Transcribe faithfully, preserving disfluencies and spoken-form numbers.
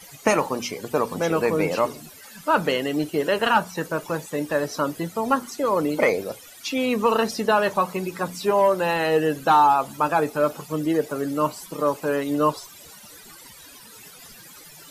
Te lo concedo, te lo concedo, lo è concedo. Vero. Va bene Michele, grazie per queste interessanti informazioni. Prego. Ci vorresti dare qualche indicazione da magari per approfondire per il nostro per i nostri